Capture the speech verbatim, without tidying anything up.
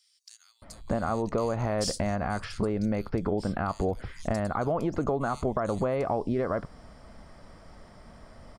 then I will go ahead and actually make the golden apple. And I won't eat the golden apple right away. I'll eat it right